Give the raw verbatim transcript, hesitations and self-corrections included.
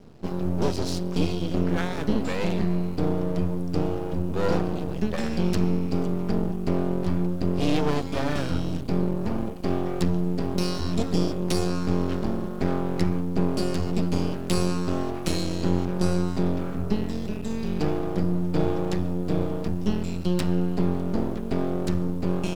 was a steam driving rain. But he went down, he went down.